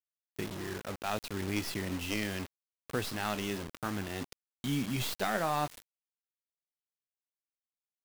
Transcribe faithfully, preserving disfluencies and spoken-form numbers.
that you're about to release here in June, Personality Isn't Permanent, you, you start off